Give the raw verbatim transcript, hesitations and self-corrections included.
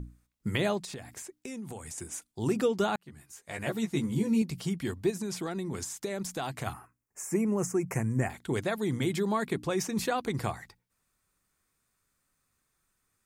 Mail checks, invoices, legal documents, and everything you need to keep your business running with Stamps dot com. Seamlessly connect with every major marketplace and shopping cart.